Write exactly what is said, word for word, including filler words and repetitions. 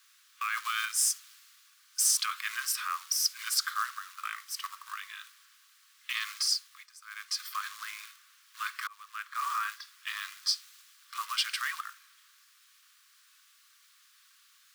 I was stuck in this house, in this current room that I'm still recording in, and we decided to finally let go and let God and publish a trailer.